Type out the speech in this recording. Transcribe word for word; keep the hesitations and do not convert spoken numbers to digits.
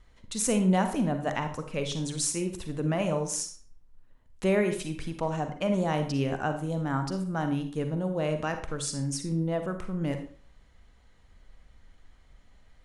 to say nothing of the applications received through the mails. Very few people have any idea of the amount of money given away by persons who never permit